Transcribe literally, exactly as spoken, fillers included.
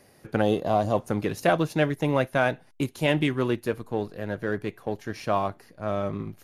and I uh, help them get established and everything like that. It can be really difficult and a very big culture shock um,